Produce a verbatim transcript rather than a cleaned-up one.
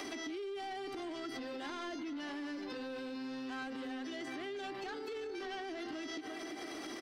qui est trop sur la dunette, a bien blessé le quartier maître qui